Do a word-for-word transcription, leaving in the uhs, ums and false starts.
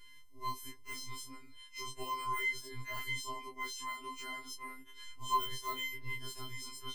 Wealthy businessman, she was born and raised in Cadiz on the west strand of Johannesburg. Was already studying media studies and special